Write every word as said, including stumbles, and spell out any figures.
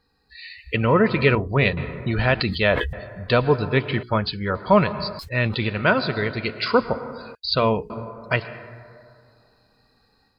In order to get a win, you had to get double the victory points of your opponents, and to get a massacre, you have to get triple. So I